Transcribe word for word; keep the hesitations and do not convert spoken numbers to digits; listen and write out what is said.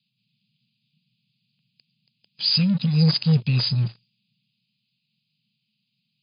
Все украинские песни.